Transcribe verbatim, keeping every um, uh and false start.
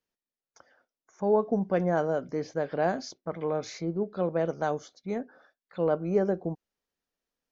Fou acompanyada des de Graz per l'arxiduc Albert d'Àustria, que l'havia d'acompanyar.